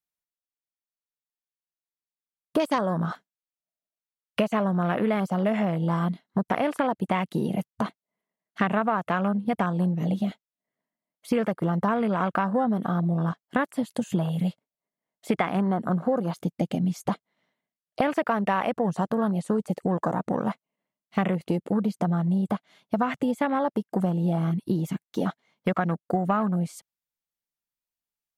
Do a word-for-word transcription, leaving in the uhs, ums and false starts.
Kesäloma. Kesälomalla yleensä löhöillään, mutta Elsalla pitää kiirettä. Hän ravaa talon ja tallin väliä. Siltakylän tallilla alkaa huomen aamulla ratsastusleiri. Sitä ennen on hurjasti tekemistä. Elsa kantaa Epun satulan ja suitset ulkorapulle. Hän ryhtyy puhdistamaan niitä ja vahtii samalla pikkuveljeään Iisakkia, joka nukkuu vaunuissa.